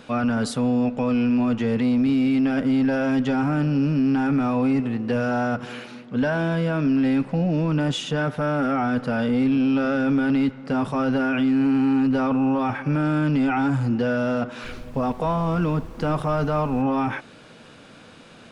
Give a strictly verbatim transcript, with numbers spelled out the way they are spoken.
ونسوق المجرمين إلى جهنم وردا لا يملكون الشفاعة إلا من اتخذ عند الرحمن عهدا وقالوا اتخذ الرحمن